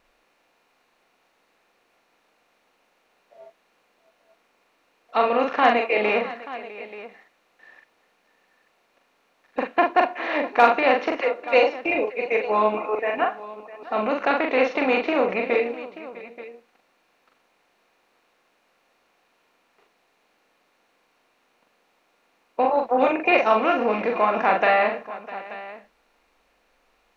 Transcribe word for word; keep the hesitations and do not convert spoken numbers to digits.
अमरूद खाने के लिए। काफी अच्छी टेस्टी होगी फिर वो अमरूद, है ना? अमरूद काफी टेस्टी मीठी होगी फिर। ओ भून के, अमरूद भून के कौन खाता है?